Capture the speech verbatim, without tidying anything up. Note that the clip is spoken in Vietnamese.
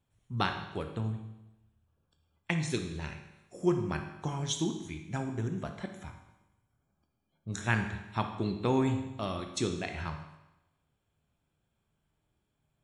Bạn của tôi. Anh dừng lại, khuôn mặt co rút vì đau đớn và thất vọng. Gant học cùng tôi ở trường đại học.